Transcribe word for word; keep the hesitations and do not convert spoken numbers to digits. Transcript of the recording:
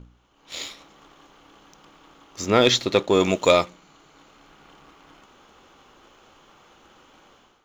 знаешь что такое мука